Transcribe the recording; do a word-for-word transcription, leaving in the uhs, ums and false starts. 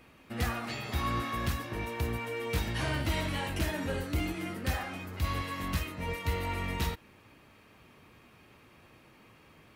Now, I think I can believe now.